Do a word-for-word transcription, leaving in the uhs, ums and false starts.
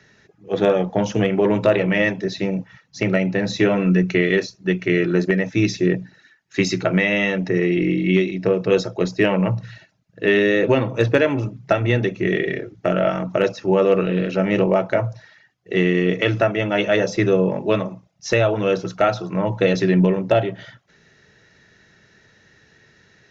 O sea, consume involuntariamente, sin, sin la intención de que, es, de que les beneficie físicamente y, y todo, toda esa cuestión, ¿no? Eh, bueno, esperemos también de que para, para este jugador eh, Ramiro Vaca, eh, él también hay, haya sido, bueno, sea uno de estos casos, ¿no? Que haya sido involuntario.